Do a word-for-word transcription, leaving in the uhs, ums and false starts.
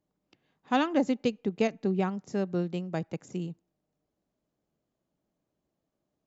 how long does it take to get to Yangtze Building by taxi